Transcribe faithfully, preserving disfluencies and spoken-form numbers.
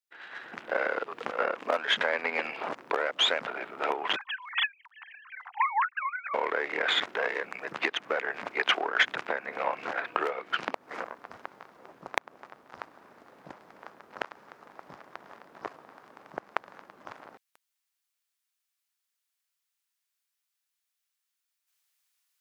uh, uh, understanding and perhaps sympathy for the whole situation. All day yesterday, and it gets better and it gets worse depending on the drugs.